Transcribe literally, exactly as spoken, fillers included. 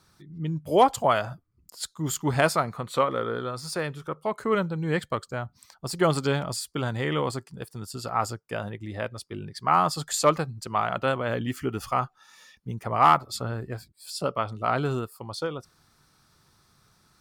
min bror, tror jeg, skulle, skulle have sig en konsol eller eller, og så sagde han, du skal prøve at købe den, den nye Xbox der. Og så gjorde han så det, og så spillede han Halo, og så efter noget tid, så, ah, så gad han ikke lige have den og spille den ikke så meget, og så solgte han den til mig, og der var jeg lige flyttet fra min kammerat, så jeg sad bare i sådan en lejlighed for mig selv.